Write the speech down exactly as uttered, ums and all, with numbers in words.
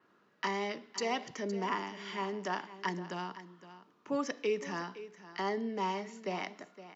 I dipped my hand and put it in my side.